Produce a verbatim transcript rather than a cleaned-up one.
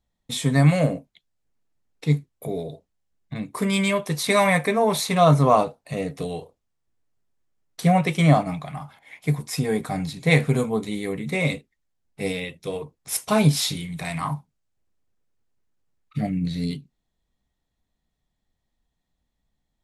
種でも結構、うん、国によって違うんやけど、シラーズは、えっと、基本的にはなんかな、結構強い感じで、フルボディ寄りで、えっと、スパイシーみたいな感じ。